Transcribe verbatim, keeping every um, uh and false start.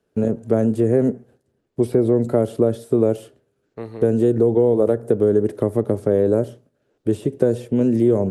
Yani bence hem bu sezon karşılaştılar. Hı hı. Bence logo olarak da böyle bir kafa kafayalar. Beşiktaş mı Lyon